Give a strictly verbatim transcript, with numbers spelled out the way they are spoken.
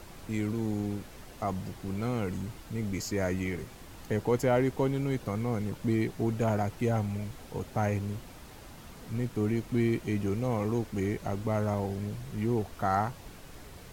irú àbùkù náà rí nígbésí ayé rẹ̀. Ẹ̀kọ́ tí a rí kọ́ nínú ìtàn náà ni pé ó dára kí a mọ ọ̀tá ẹni, nítorí pé ejò náà rò pé agbára òun yóò ká